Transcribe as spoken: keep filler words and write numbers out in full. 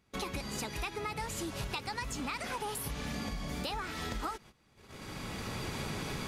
局食卓魔導士高町長葉です。では